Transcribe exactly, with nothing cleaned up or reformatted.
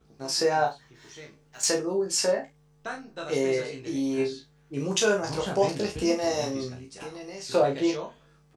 O sea, hacerlo dulce eh, y, y muchos de nuestros postres tienen, tienen eso aquí.